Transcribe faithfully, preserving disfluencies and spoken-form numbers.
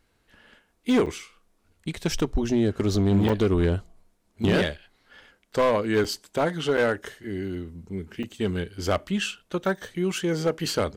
I już. I ktoś to później, jak rozumiem, nie. moderuje. Nie? Nie. To jest tak, że jak klikniemy zapisz, to tak już jest zapisane.